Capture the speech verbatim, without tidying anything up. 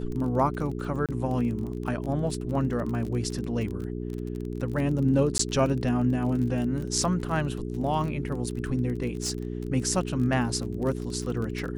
Morocco-covered volume, I almost wonder at my wasted labor. The random notes jotted down now and then, sometimes with long intervals between their dates, make such a mass of worthless literature.